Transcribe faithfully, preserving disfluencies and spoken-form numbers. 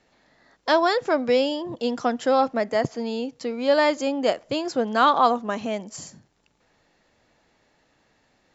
I went from being in control of my destiny to realising that things were now out of my hands